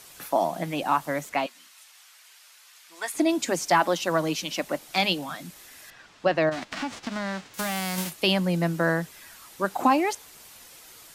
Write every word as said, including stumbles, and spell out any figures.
full in the author's guidance. Listening to establish a relationship with anyone, whether a customer, friend, family member, requires